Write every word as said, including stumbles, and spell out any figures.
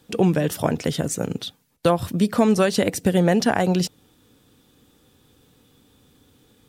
umweltfreundlicher sind. Doch wie kommen solche Experimente eigentlich